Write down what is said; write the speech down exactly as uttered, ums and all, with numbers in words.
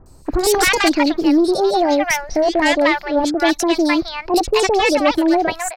Upon my speaking to him, he immediately arose, purred loudly, rubbed against my hand, and appeared delighted with my notice.